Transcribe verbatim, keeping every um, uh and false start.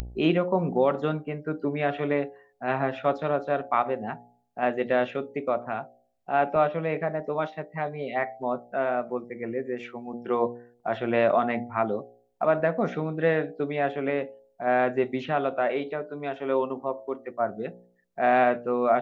এইরকম গর্জন কিন্তু তুমি আসলে আহ, সচরাচর পাবে না, আহ, যেটা সত্যি কথা। আহ, তো আসলে এখানে তোমার সাথে আমি একমত, আহ, বলতে গেলে যে সমুদ্র আসলে অনেক ভালো। আবার দেখো সমুদ্রের তুমি আসলে আহ, যে বিশালতা এইটাও তুমি আসলে অনুভব করতে পারবে। আহ তো